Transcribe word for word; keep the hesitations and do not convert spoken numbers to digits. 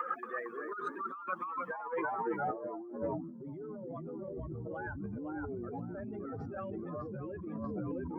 today. The worst economy in generations. The euro on the laugh and laugh are sending ourselves into oblivion.